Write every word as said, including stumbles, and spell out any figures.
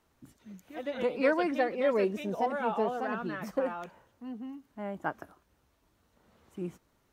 The, the earwigs pink, are earwigs and centipedes are centipedes. mm-hmm. I thought so. See.